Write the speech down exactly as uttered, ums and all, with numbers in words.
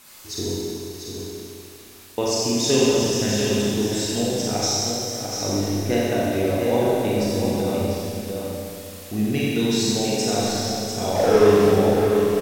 Was ihm so was ist ein so small tasks as we get that there are other things to be done. We make those small tasks our own.